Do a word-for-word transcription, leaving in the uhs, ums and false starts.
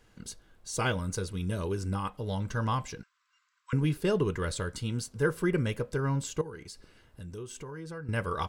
Silence, as we know, is not a long-term option. When we fail to address our teams, they're free to make up their own stories, and those stories are never